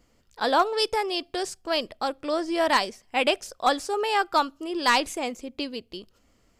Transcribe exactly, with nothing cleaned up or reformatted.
Along with a need to squint or close your eyes, headaches also may accompany light sensitivity.